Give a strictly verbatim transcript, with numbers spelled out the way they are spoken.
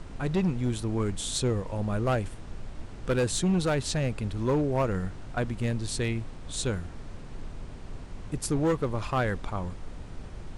I didn't use the word sir all my life, but as soon as I sank into low water, I began to say sir. It's the work of a higher power.